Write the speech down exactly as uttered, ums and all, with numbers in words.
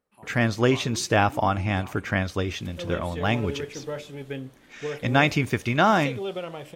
translation staff on hand for translation into their own languages. In nineteen fifty-nine,